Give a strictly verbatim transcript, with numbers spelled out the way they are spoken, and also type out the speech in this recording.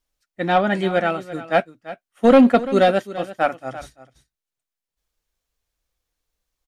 que anaven a alliberar la ciutat, foren capturades pels tàrtars.